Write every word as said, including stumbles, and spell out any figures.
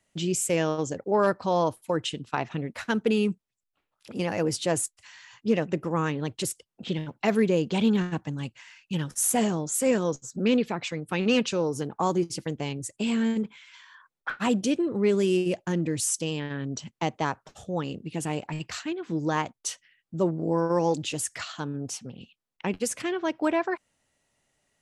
G sales at Oracle, a Fortune five hundred company. You know, it was just, you know, the grind, like just, you know, every day getting up and like, you know, sales, sales, manufacturing, financials, and all these different things. And I didn't really understand at that point because I, I kind of let the world just come to me. I just kind of like whatever